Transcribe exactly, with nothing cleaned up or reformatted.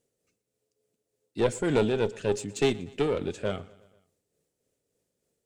Jeg føler lidt, at kreativiteten dør lidt her.